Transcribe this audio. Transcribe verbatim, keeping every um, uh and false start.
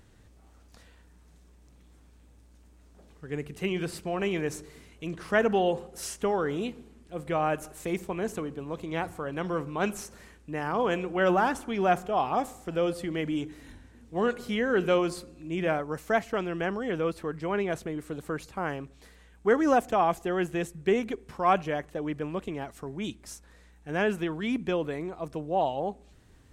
We're going to continue this morning in this incredible story of God's faithfulness that we've been looking at for a number of months now. And where last we left off, for those who maybe weren't here or those need a refresher on their memory or those who are joining us maybe for the first time, where we left off, there was this big project that we've been looking at for weeks, and that is the rebuilding of the wall